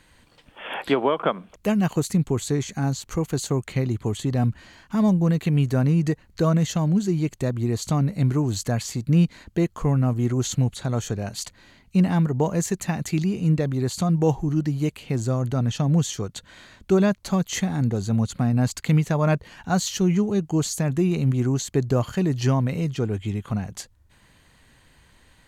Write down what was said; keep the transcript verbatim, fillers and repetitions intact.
You're welcome. در نخستین پرسش از پروفسور کلی پرسیدم همان گونه که می‌دانید دانش آموز یک دبیرستان امروز در سیدنی به کرونا ویروس مبتلا شده است. این امر باعث تعطیلی این دبیرستان با حدود یک هزار دانش آموز شد. دولت تا چه اندازه مطمئن است که می‌تواند از شیوع گسترده این ویروس به داخل جامعه جلوگیری کند؟